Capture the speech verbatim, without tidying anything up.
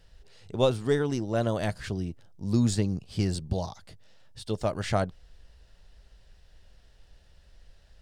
It was rarely Leno actually losing his block. Still thought Rashad